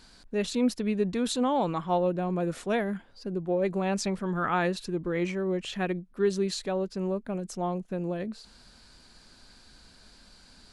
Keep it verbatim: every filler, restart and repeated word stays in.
"There seems to be the deuce and all in the hollow down by the flare," said the boy, glancing from her eyes to the brazier, which had a grisly skeleton look on its long, thin legs.